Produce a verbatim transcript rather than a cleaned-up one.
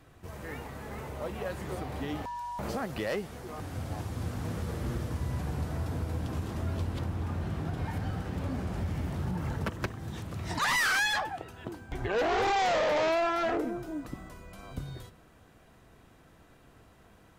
All you ask is some gay. It's not gay.